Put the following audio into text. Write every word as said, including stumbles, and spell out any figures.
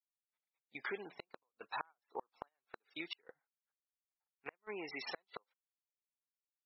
You couldn't think about the past or plan for the future. Memory is essential